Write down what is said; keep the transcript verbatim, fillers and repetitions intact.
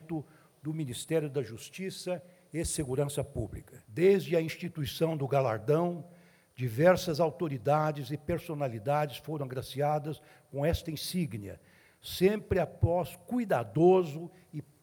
do Ministério da Justiça e Segurança Pública. Desde a instituição do galardão, diversas autoridades e personalidades foram agraciadas com esta insígnia, sempre após cuidadoso e